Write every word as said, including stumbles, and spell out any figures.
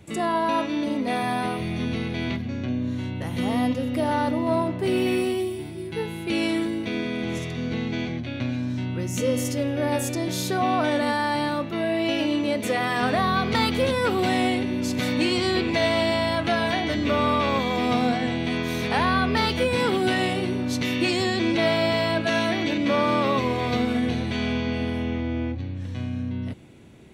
Stop me now. The hand of God won't be refused. Resist and rest assured I'll bring it down. I'll make you wish you'd never been born. I'll make you wish you'd never been born.